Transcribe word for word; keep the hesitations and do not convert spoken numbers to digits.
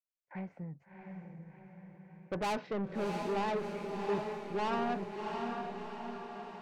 presence. The Baal Shem Tov's light is one.